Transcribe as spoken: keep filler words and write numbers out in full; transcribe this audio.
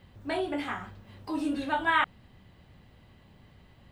ไม่มีปัญหากูยินดีมากๆ